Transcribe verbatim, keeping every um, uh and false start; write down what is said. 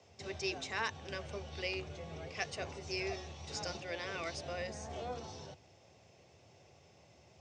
To a deep chat, and I'll probably catch up with you in just under an hour, I suppose.